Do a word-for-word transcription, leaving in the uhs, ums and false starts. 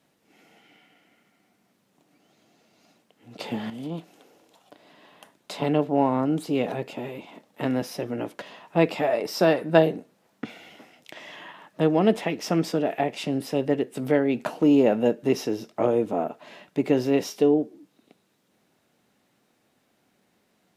Okay. Ten of Wands, yeah, okay. And the Seven of... Okay, so they... They want to take some sort of action so that it's very clear that this is over. Because they're still...